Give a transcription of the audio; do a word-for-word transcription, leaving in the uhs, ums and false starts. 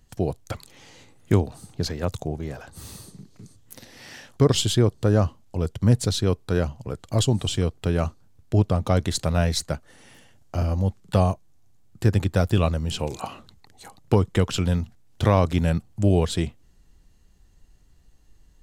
vuotta. Joo, ja se jatkuu vielä. Pörssisijoittaja, olet metsäsijoittaja, olet asuntosijoittaja, puhutaan kaikista näistä, ää, mutta tietenkin tämä tilanne, missä ollaan. Joo. Poikkeuksellinen, traaginen vuosi.